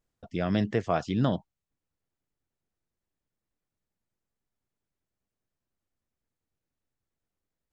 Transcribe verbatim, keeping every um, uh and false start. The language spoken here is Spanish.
Relativamente fácil, ¿no?